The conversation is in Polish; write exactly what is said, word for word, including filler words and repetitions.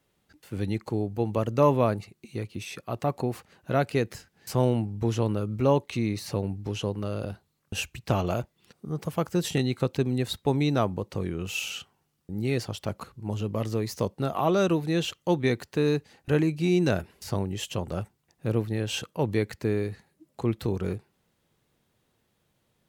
W wyniku bombardowań i jakichś ataków rakiet są burzone bloki, są burzone szpitale. No to faktycznie nikt o tym nie wspomina, bo to już nie jest aż tak może bardzo istotne, ale również obiekty religijne są niszczone, również obiekty kultury.